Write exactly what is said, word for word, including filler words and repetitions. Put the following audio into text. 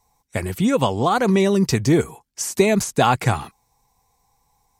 And if you have a lot of mailing to do, Stamps dot com